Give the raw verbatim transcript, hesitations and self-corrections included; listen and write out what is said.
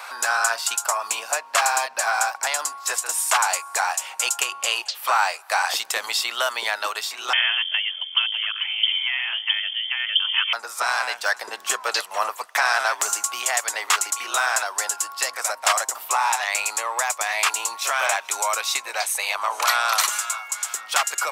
Nah, she call me her dada. I am just a side guy, aka fly guy. She tell me she love me, I know that she like. Design, they jacking the dripper, this one of a kind. I really be having, they really be lying. I rented the jet cause I thought I could fly. I ain't no rapper, I ain't even trying, but I do all the shit that I say in my rhymes. Drop the cup.